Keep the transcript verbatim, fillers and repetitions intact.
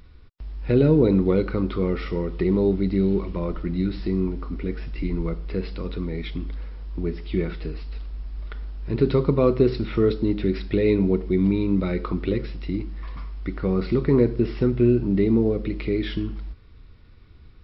Hello and welcome to our short demo video about reducing complexity in web test automation with Q F test. And to talk about this, we first need to explain what we mean by complexity, because looking at this simple demo application,